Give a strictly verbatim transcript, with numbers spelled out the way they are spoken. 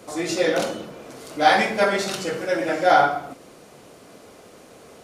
Srisailam planning commission చెప్పిన విధంగా